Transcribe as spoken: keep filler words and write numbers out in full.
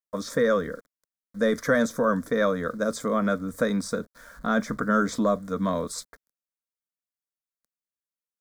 failure. They've transformed failure. That's one of the things that entrepreneurs love the most.